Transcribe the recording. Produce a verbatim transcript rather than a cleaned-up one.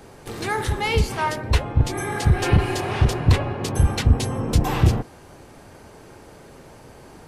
Burgemeester!